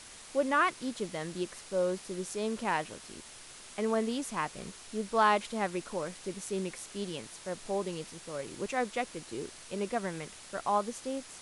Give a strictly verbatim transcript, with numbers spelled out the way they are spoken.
Would not each of them be exposed to the same casualties, and when these happen, be obliged to have recourse to the same expedients for upholding its authority which are objected to in a government for all the states?